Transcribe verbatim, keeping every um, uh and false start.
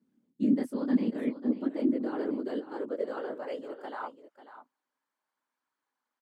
இந்த சோதனைகள் முப்பத்தைந்து டாலர் முதல் அறுபது டாலர் வரை இருக்கலாம்.